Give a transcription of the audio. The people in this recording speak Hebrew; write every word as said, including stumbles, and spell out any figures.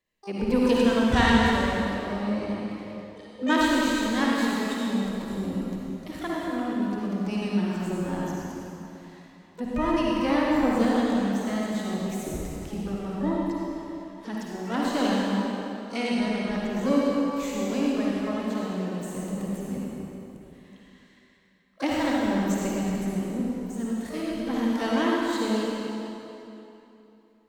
בדיוק יש לנו כאן משהו השתנה בשביל שלנו בתוכנית. איך אנחנו מתמודדים עם ההחזרה הזאת? ופה אני גם חוזרת לנושא הזה של הוויסות, כי במהות התגובה שלנו אל בן בת הזוג קשורים ביכולת שלנו לווסת את עצמנו. איך אנחנו לווסת את עצמנו? זה מתחיל בהכרה של